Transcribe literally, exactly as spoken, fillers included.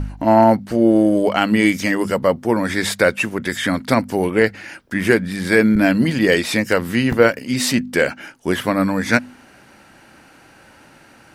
pour Américains yo capable prolonger statut protection temporaire plusieurs dizaines de milliers d'Haïtiens qui vivent ici. Correspondant Jean